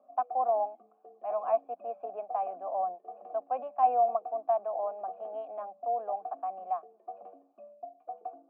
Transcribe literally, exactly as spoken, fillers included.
Takurong, mayroong R C P C din tayo doon. So, pwede kayong magpunta doon, maghingi ng tulong sa kanila.